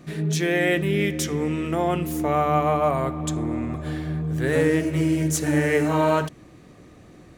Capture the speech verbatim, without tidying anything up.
Genitum non factum venite ad